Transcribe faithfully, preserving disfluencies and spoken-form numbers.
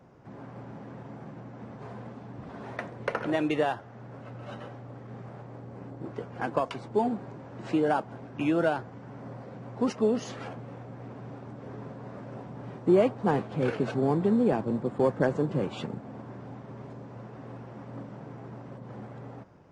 And then with a, with a coffee spoon, fill up your uh, couscous. The eggplant cake is warmed in the oven before presentation.